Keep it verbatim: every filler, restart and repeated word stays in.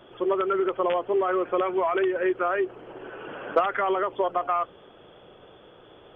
sunnada nabiga salawaatullaahi wasalaamu calayhi ay tahay saakaa laga soo dhaqaaq